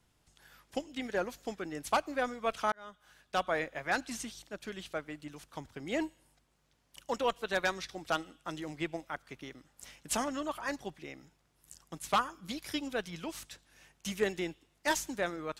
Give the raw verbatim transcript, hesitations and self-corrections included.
Pumpen die mit der Luftpumpe in den zweiten Wärmeübertrager. Dabei erwärmt die sich natürlich, weil wir die Luft komprimieren. Und dort wird der Wärmestrom dann an die Umgebung abgegeben. Jetzt haben wir nur noch ein Problem. Und zwar, wie kriegen wir die Luft, die wir in den ersten Wärmeübertrag